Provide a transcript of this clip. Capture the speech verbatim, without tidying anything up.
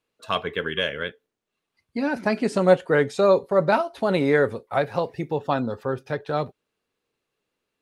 topic every day, right? Yeah, thank you so much, Greg. So for about twenty years, I've helped people find their first tech job